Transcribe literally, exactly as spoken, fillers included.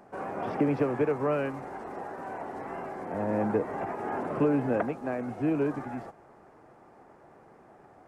Just giving himself a bit of room. And Klusner, nicknamed Zulu because he's